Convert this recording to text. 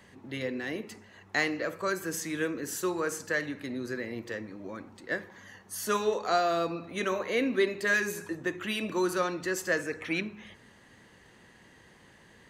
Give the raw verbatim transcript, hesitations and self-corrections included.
day and night. And of course the serum is so versatile, you can use it anytime you want. Yeah. So um, you know, in winters the cream goes on just as a cream.